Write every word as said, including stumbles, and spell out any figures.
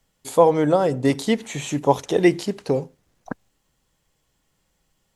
Formule un et d'équipe, tu supportes quelle équipe, toi?